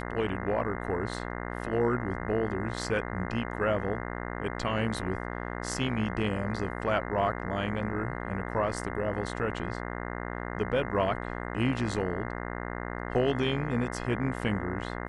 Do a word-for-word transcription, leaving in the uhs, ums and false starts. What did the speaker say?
exploited watercourse, floored with boulders set in deep gravel, at times with seamy dams of flat rock lying under and across the gravel stretches. The bedrock, ages old, holding in its hidden fingers